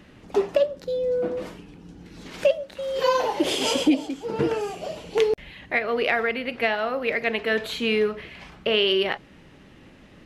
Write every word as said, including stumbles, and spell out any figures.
Say thank you. Thank you. All right, well, we are ready to go. We are gonna go to a